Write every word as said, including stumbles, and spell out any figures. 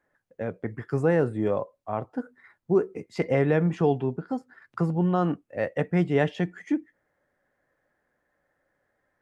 Eee, bi bir kıza yazıyor artık. Bu, eee, şey evlenmiş olduğu bir kız. Kız bundan, eee, epeyce yaşça küçük.